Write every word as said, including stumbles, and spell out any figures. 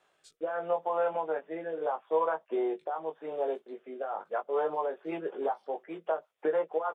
Ya no podemos decir las horas que estamos sin electricidad, ya podemos decir las poquitas tres, cuatro